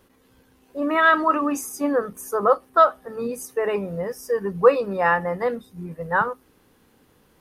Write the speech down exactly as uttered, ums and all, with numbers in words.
Imi amur wis sin n tesleṭ n yisefra-ines deg wayen yeɛnan amek d-yebna